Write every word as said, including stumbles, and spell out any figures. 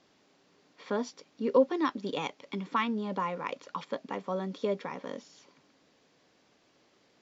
First, you open up the app and find nearby rides offered by volunteer drivers.